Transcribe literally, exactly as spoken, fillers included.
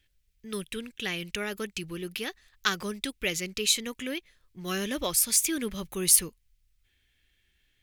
নতুন ক্লায়েণ্টৰ আগত দিবলগীয়া আগন্তুক প্ৰেজেণ্টেশ্যনক লৈ মই অলপ অস্বস্তি অনুভৱ কৰিছোঁ।